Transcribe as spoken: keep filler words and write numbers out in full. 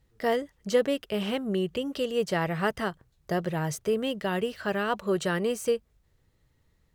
कल जब एक अहम मीटिंग के लिए जा रहा था तब रास्ते में गाड़ी खराब हो जाने से